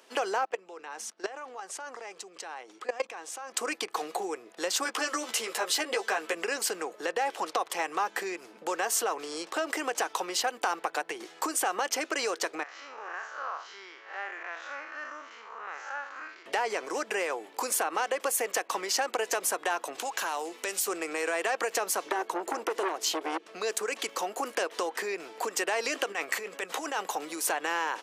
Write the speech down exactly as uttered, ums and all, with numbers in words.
ดอลลาร์เป็นโบนัสและรางวัลสร้างแรงจูงใจเพื่อให้การสร้างธุรกิจของคุณและช่วยเพื่อนร่วมทีมทำเช่นเดียวกันเป็นเรื่องสนุกและได้ผลตอบแทนมากขึ้นโบนัสเหล่านี้เพิ่มขึ้นมาจากคอมมิชชั่นตามปกติคุณสามารถใช้ประโยชน์จากแมได้อย่างรวดเร็วคุณสามารถได้เปอร์เซ็นต์จากคอมมิชชั่นประจำสัปดาห์ของพวกเขาเป็นส่วนหนึ่งในรายได้ประจำสัปดาห์ของคุณไปตลอดชีวิตเมื่อธุรกิจของคุณเติบโตขึ้นคุณจะได้เลื่อนตำแหน่งขึ้นเป็นผู้นำของยูซาน่า